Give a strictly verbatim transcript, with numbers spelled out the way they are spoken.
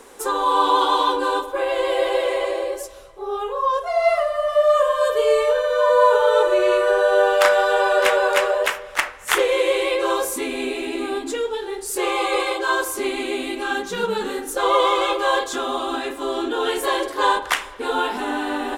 Song of praise, o'er all the earth, the earth, the earth. Sing, oh sing, a jubilant sing, oh sing, a jubilant song, a joyful noise and clap your hands.